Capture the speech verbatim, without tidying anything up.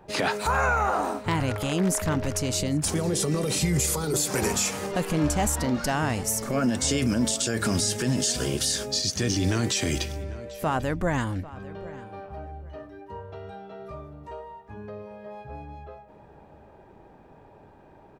At a games competition, to be honest, I'm not a huge fan of spinach. A contestant dies. Quite an achievement to choke on spinach leaves. This is deadly nightshade. Father Brown.